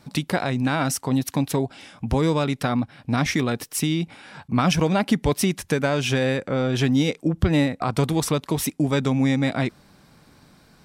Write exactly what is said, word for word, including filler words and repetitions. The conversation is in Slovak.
týka aj nás. Konec koncov bojovali tam naši letci. Máš rovnaký pocit teda, že, že nie úplne a do dôsledkov si uvedomujeme aj